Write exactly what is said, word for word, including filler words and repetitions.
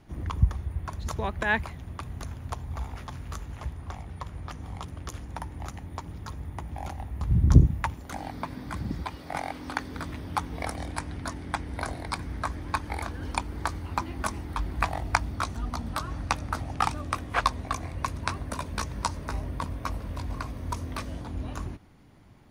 Just walk back.